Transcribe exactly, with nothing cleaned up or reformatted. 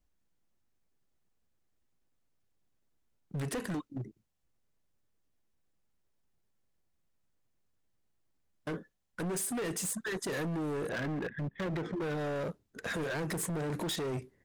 بتاكلوا إيه؟ أنا سمعت سمعت عن عن عن حاجة اسمها حاجة اسمها الكشري.